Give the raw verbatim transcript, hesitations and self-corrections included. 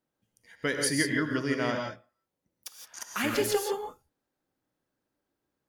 But so you're you're really not I just don't